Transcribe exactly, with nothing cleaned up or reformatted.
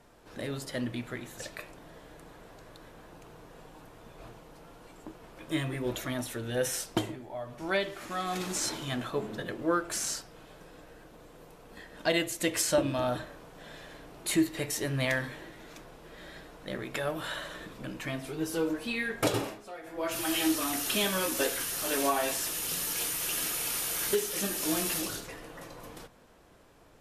Those tend to be pretty thick. And we will transfer this to our breadcrumbs and hope that it works. I did stick some uh, toothpicks in there. There we go. I'm going to transfer this over here. Sorry for washing my hands on camera, but otherwise, this isn't going to work.